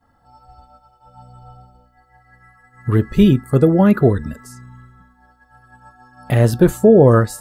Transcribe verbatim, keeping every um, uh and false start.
Repeat for the y coordinates. As before,